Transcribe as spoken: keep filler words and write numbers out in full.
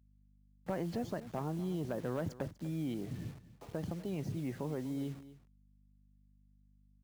But it's just like barley, like the rice patty. It's like something you see before already.